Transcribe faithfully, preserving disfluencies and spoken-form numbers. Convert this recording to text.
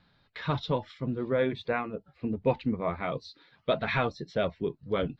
cut off from the road down at, from the bottom of our house, but the house itself won't